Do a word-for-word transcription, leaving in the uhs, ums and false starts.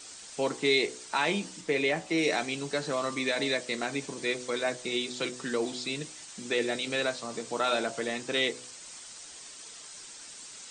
porque hay peleas que a mí nunca se van a olvidar y la que más disfruté fue la que hizo el closing del anime de la segunda temporada, la pelea entre